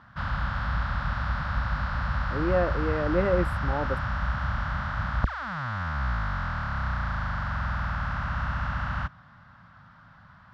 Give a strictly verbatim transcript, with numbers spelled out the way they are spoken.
هي هي ليها اسم اه بس